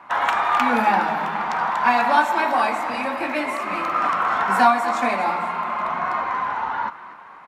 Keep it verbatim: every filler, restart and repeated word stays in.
You have. I have lost my voice, but you have convinced me. There's always a trade-off.